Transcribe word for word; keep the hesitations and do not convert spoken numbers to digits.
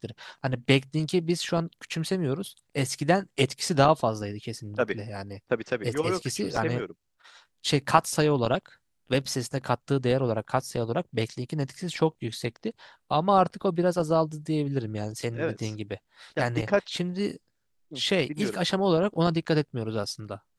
olacaktır. Hani backlink'i biz şu an küçümsemiyoruz. Eskiden etkisi daha fazlaydı Tabii. kesinlikle yani. Tabii tabii. Et, Yo yo etkisi hani küçümsemiyorum. şey kat sayı olarak web sitesine kattığı değer olarak kat sayı olarak backlink'in etkisi çok yüksekti. Ama artık o biraz azaldı diyebilirim yani senin dediğin Evet. gibi. Ya Yani birkaç şimdi Hı, şey ilk dinliyorum. aşama olarak ona dikkat etmiyoruz aslında.